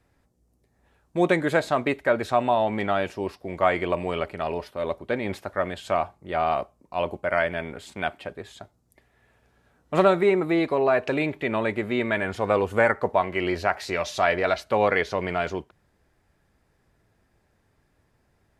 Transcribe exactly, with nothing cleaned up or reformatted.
Muuten kyseessä on pitkälti sama ominaisuus kuin kaikilla muillakin alustoilla, kuten Instagramissa ja alkuperäinen Snapchatissa. Mä sanoin viime viikolla, että LinkedIn olikin viimeinen sovellus verkkopankin lisäksi, jossa ei vielä Stories-ominaisuutta.